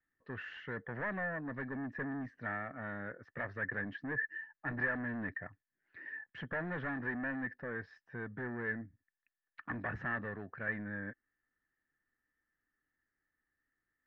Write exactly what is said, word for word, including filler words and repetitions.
Otóż powołano nowego wiceministra spraw zagranicznych, Andrzeja Melnyka. Przypomnę, że Andrzej Melnyk to jest były ambasador Ukrainy